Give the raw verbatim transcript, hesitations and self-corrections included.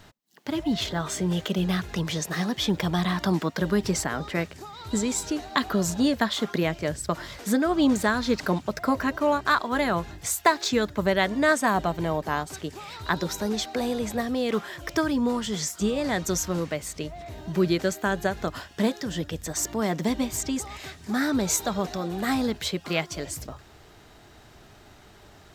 Premýšľal si niekedy nad tým, že s najlepším kamarátom potrebujete soundtrack? Zisti, ako znie vaše priateľstvo s novým zážitkom od Coca-Cola a Oreo. Stačí odpovedať na zábavné otázky a dostaneš playlist na mieru, ktorý môžeš zdieľať so svojou bestie. Bude to stáť za to, pretože keď sa spoja dve besties, máme z tohoto najlepšie priateľstvo.